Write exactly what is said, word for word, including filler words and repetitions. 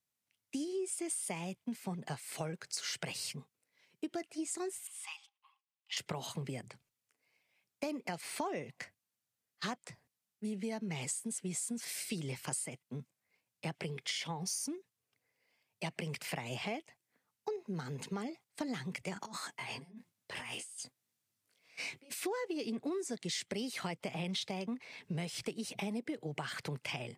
diese Seiten von Erfolg zu sprechen, über die sonst selten gesprochen wird. Denn Erfolg hat, wie wir meistens wissen, viele Facetten. Er bringt Chancen, er bringt Freiheit und manchmal verlangt er auch einen Preis. Bevor wir in unser Gespräch heute einsteigen, möchte ich eine Beobachtung teilen.